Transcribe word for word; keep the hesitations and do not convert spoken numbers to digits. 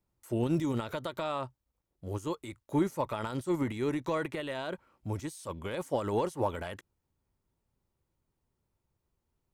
Phone दिवनाका ताका. म्हजो एक्कूय फकाणांचो व्हिडियो रिकॉर्ड केल्यार म्हजे सगळे फॉलोअर्स वगडायतले.